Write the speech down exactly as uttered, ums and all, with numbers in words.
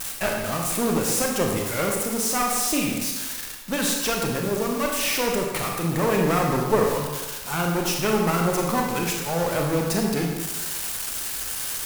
Etna through the center of the earth to the South Seas. This, gentlemen, is a much shorter cut than going round the world, and which no man has accomplished or ever attempted